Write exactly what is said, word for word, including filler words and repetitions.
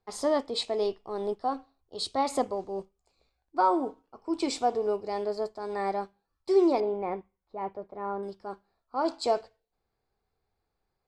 Már szaladt is felék Annika, és persze Bobó. Vau! A kutyus vadul ugrándozott Annára. Tűnj el innen! Kiáltott rá Annika. Hagyd csak!